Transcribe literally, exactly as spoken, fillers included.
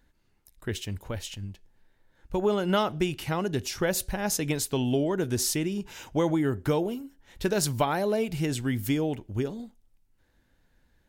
Christian questioned. But will it not be counted a trespass against the Lord of the city where we are going, to thus violate his revealed will?